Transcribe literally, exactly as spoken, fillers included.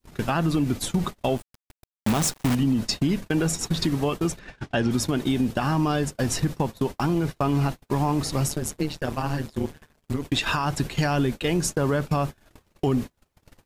gerade so in Bezug auf Maskulinität, wenn das das richtige Wort ist. Also, dass man eben damals als Hip-Hop so angefangen hat, Bronx, was weiß ich, da war halt so wirklich harte Kerle, Gangster-Rapper und